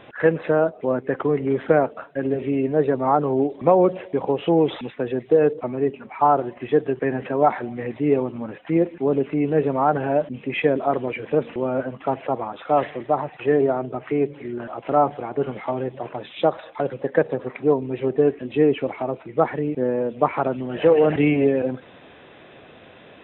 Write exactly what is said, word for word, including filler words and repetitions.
خمسة، وتكوين الوفاق الذي نجم عنه موت بخصوص مستجدات عملية الإبحار التي تجدد بين سواحل المهدية والمنستير، والتي نجم عنها انتشال أربع جثث وإنقاذ سبعة أشخاص. والبحث جاري عن بقية الأطراف عددهم حوالي تسعة عشر شخص، حيث تكثفت اليوم مجهودات الجيش والحرس البحري بحرا وجوا